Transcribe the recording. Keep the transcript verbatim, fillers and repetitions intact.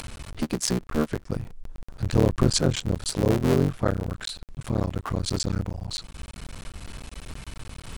He could see perfectly, until a procession of slow-wheeling fireworks defiled across his eyeballs.